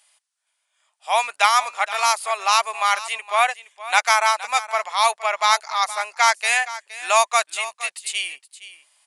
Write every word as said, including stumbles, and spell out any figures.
हम दाम घटला सँ लाभ मार्जिन पर नकारात्मक प्रभाव पड़बाक आशंका के लऽ कऽ चिंतित छी।